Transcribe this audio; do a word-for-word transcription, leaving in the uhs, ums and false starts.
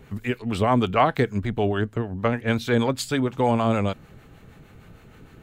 it was on the docket and people were, were and saying, let's see what's going on in a